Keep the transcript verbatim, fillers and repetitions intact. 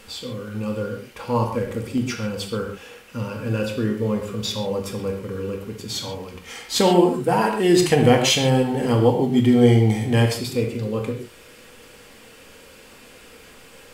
or another topic of heat transfer, uh, and that's where you're going from solid to liquid or liquid to solid. So that is convection. Uh, what we'll be doing next is taking a look at